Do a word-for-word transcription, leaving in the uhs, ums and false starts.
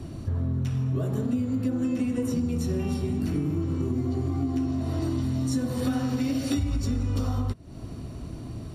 ว่าตอนนี้กำลังดีแต่ที่มีเธอเคียงคู่จะฟังดีที่จะบอก